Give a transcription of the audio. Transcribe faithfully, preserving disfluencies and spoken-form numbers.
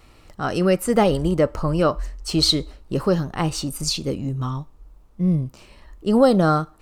啊，因为自带引力的朋友其实也会很爱惜自己的羽毛。嗯，因为呢